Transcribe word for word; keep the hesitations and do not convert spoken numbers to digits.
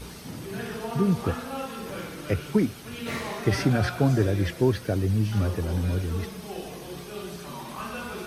Dunque, è qui che si nasconde la risposta all'enigma della memoria di Spinoza.